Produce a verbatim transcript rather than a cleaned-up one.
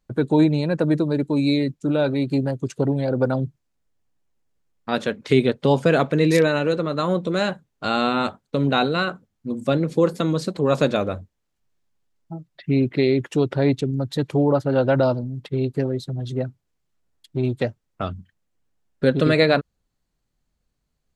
पे कोई नहीं है ना, तभी तो मेरे को ये चुला आ गई कि मैं कुछ करूं यार, बनाऊं। अच्छा ठीक है, तो फिर अपने लिए बना रहे हो तो मैं बताऊँ तुम्हें। आ, तुम डालना वन फोर्थ चम्मच से थोड़ा सा ज्यादा। हाँ, ठीक है, एक चौथाई चम्मच से थोड़ा सा ज्यादा डालेंगे, ठीक है भाई, समझ गया। ठीक है। हाँ, फिर तुम्हें ठीक। क्या करना,